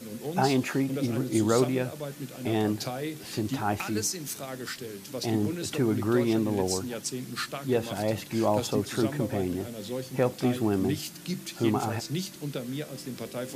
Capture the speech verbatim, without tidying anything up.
iron tree Erodia and Syntyche, and to agree in the Lord. Yes, I ask you also, true companion, help these women whom I